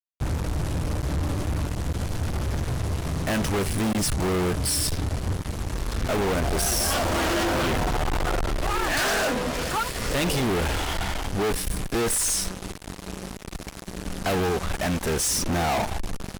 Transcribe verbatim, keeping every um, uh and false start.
And with these words, I will end this. Thank you. With this, I will end this now.